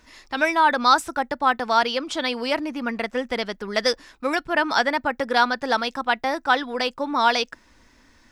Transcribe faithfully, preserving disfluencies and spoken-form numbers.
தமிழ்நாடு மாசு கட்டுப்பாட்டு வாரியம் சென்னை உயர்நீதிமன்றத்தில் தெரிவித்துள்ளது. விழுப்புரம் அதனப்பட்டு கிராமத்தில் அமைக்கப்பட்ட கல் உடைக்கும் ஆலை